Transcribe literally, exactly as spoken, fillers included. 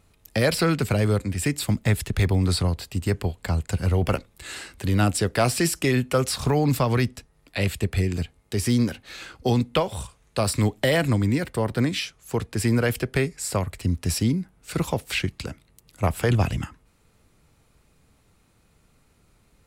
Er soll den frei werdenden Sitz vom F D P-Bundesrat Didier Burkhalter erobern. Der Ignazio Cassis gilt als Kronfavorit, FDPler, Tessiner. Und doch, dass nur er nominiert worden ist für die Tessiner F D P, sorgt im Tessin für Kopfschütteln. Raphael Wallimann.